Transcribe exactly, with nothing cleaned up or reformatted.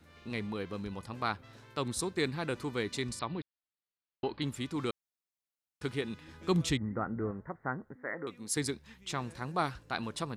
ngày mười và mười một tháng ba, tổng số tiền hai đợt thu về trên sáu mươi bộ kinh phí thu được. Thực hiện công trình đoạn đường thắp sáng sẽ được xây dựng trong tháng ba tại một trăm phần trăm